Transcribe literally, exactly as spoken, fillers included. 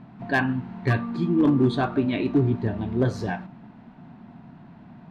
daging lembu sapinya itu hidangan lezat.